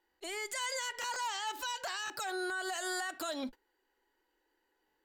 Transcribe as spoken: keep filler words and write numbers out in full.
Ijanya kale fata kon no lella kon